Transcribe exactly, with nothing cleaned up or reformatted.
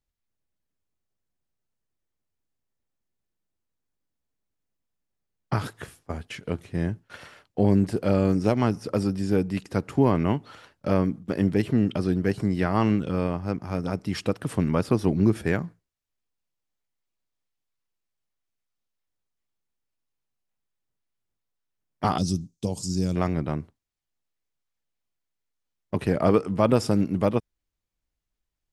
Ach Quatsch, okay. Und äh, sag mal, also diese Diktatur, ne? Ähm, in welchem, also in welchen Jahren äh, hat, hat hat die stattgefunden? Weißt du, so ungefähr? Ah, also doch sehr lange dann. Okay, aber war das dann, war das